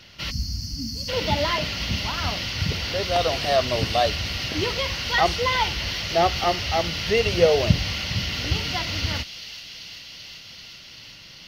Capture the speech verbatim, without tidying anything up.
This is the light. Wow. Baby, I don't have no light. You get flashlight. No, I'm, I'm, I'm videoing.